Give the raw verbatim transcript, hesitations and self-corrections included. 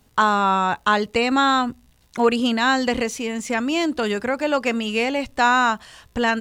a, al tema original de residenciamiento, yo creo que lo que Miguel está